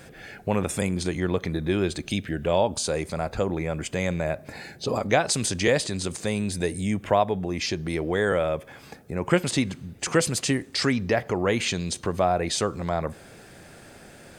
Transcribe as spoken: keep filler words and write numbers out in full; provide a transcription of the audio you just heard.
one of the things that you're looking to do is to keep your dog safe, and I totally understand that. So I've got some suggestions of things that you probably should be aware of. You know, Christmas tree, Christmas tree decorations provide a certain amount of